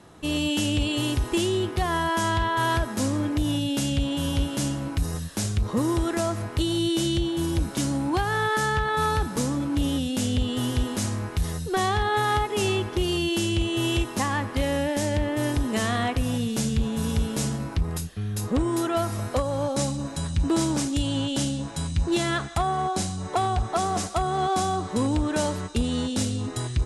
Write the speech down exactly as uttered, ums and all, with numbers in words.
Tiga bunyi, huruf I dua bunyi. Mari kita dengari. Huruf O bunyinya O, O, O, O. Huruf I